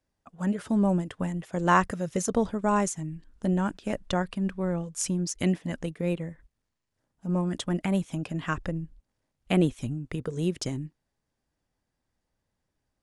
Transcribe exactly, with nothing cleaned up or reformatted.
A wonderful moment when, for lack of a visible horizon, the not yet darkened world seems infinitely greater. A moment when anything can happen, anything be believed in.